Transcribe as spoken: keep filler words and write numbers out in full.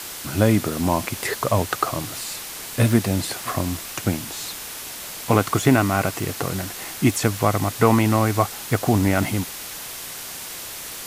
Labor market outcomes. Evidence from twins. Oletko sinä määrätietoinen, itsevarma, dominoiva ja kunnianhimoinen?